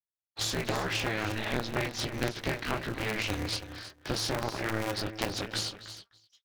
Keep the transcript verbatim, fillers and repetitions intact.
Sudarshan has made significant contributions to several areas of physics.